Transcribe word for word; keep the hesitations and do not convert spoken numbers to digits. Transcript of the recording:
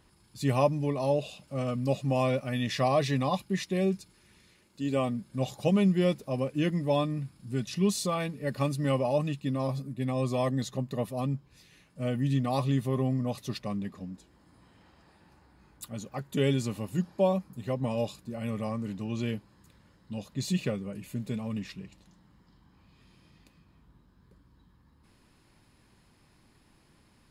Sie haben wohl auch äh, nochmal eine Charge nachbestellt, die dann noch kommen wird, aber irgendwann wird Schluss sein. Er kann es mir aber auch nicht genau, genau sagen. Es kommt darauf an, äh, wie die Nachlieferung noch zustande kommt. Also aktuell ist er verfügbar. Ich habe mir auch die eine oder andere Dose noch gesichert, weil ich finde den auch nicht schlecht.